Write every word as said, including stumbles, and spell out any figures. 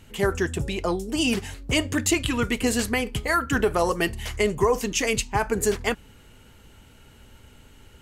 character to be a lead, in particular because his main character development and growth and change happens in